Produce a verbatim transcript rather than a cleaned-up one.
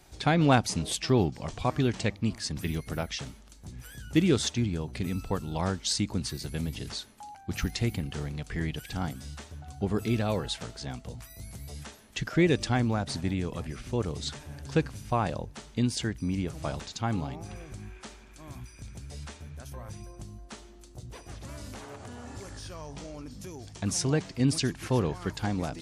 Time-lapse and strobe are popular techniques in video production. Video Studio can import large sequences of images, which were taken during a period of time, over eight hours for example. To create a time-lapse video of your photos, click File, Insert Media File to Timeline. And select Insert Photo for time-lapse.